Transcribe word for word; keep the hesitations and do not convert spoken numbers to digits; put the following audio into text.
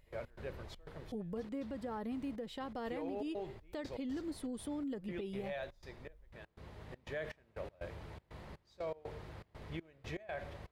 उभरदे बाजारें दी दशा बारे मिगी तड़फिल्ल महसूस होन लगी पई है। So you inject